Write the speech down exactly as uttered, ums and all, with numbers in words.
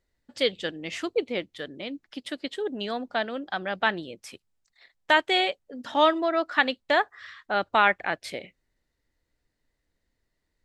সমাজের জন্য সুবিধের জন্য কিছু কিছু নিয়ম কানুন আমরা বানিয়েছি। তাতে ধর্মরও খানিকটা পার্ট আছে।